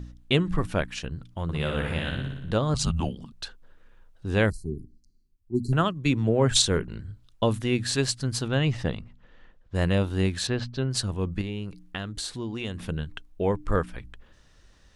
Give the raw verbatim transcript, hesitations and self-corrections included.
Imperfection, on the other hand, does annul it. Therefore, we cannot be more certain of the existence of anything than of the existence of a being absolutely infinite or perfect.